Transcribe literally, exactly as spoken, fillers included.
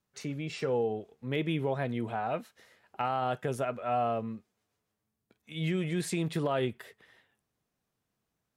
T V show, maybe Rohan, you have, because uh, um, you you seem to like